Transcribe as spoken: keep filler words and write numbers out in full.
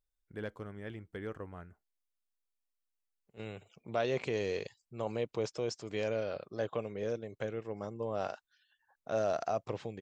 de la economía del Imperio Romano. Mm, vaya que no me he puesto a estudiar ah, la economía del Imperio Romano a, a, a profundidad.